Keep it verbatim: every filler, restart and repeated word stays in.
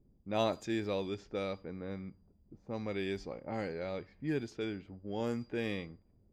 Nazis, all this stuff, and then somebody is like, all right, Alex, if you had to say there's one thing